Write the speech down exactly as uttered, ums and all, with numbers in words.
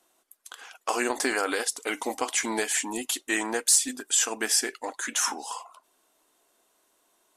Orientée vers l'est, elle comporte une nef unique et une abside surbaissée en cul-de-four.